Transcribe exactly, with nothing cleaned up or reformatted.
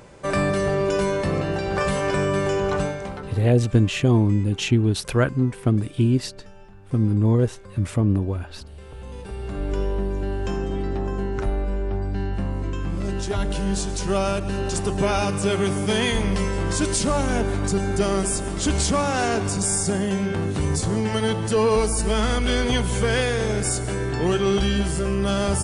It has been shown that she was threatened from the east, from the north, and from the west. Jackie, she tried just about everything. She tried to dance, she tried to sing. Too many doors slammed in your face, or it leaves a nice